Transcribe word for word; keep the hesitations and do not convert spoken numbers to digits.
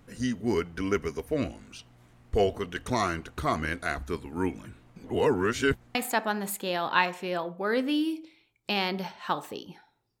he would deliver the forms. Polka declined to comment after the ruling. Or Russia. When I step on the scale, I feel worthy and healthy.